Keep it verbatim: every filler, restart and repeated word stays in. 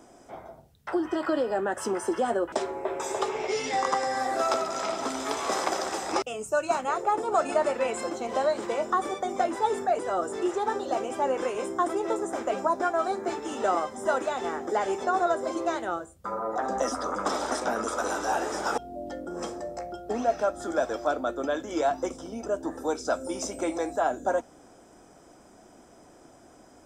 Ultra Corega máximo sellado. En Soriana, carne molida de res ochenta veinte a setenta y seis pesos y lleva milanesa de res a ciento sesenta y cuatro noventa el kilo. Soriana, la de todos los mexicanos. Esto está en los paladares. Una cápsula de Farmaton al día equilibra tu fuerza física y mental para